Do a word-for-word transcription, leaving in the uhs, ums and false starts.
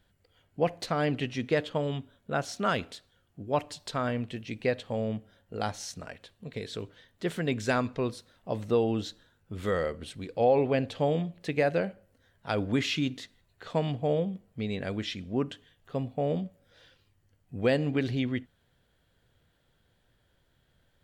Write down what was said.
What time did you get home last night? What time did you get home last night? Okay, so different examples of those verbs. We all went home together. I wish he'd come home, meaning I wish he would come home. When will he return?